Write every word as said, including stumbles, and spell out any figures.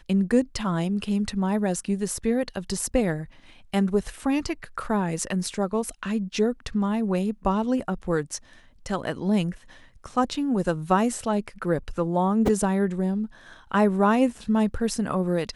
In good time came to my rescue the spirit of despair, and with frantic cries and struggles I jerked my way bodily upwards, till at length, clutching with a vice-like grip the long-desired rim, I writhed my person over it